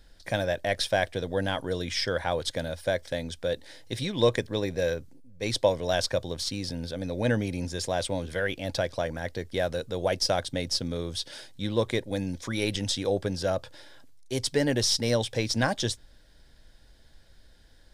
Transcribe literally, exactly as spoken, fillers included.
kind of that X factor that we're not really sure how it's going to affect things. But if you look at really the baseball over the last couple of seasons, I mean, the winter meetings, this last one was very anticlimactic. Yeah, the, the White Sox made some moves. You look at when free agency opens up, it's been at a snail's pace, not just